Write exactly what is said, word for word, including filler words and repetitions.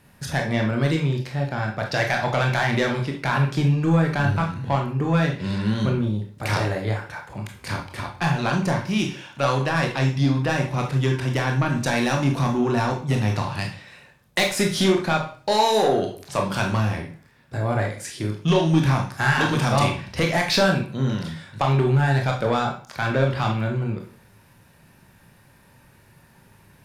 ซิกแพคเนี่ยมันไม่ได้มีแค่การปัจจัยการออกกำลังกายอย่างเดียวมันคือการกินด้วยการพักผ่อนด้วยมันมีปัจจัยหลายอย่างครับผมครับครับอ่ะหลังจากที่เราได้ไอเดียได้ความทะเยอทะยานมั่นใจแล้วมีความรู้แล้วยังไงต่อฮะ execute ครับโอ้สำคัญมากแปลว่าอะไร execute ลงมือทำลงมือทำจริง take action ฟังดูง่ายนะครับแต่ว่าการเริ่มทำนั้นมัน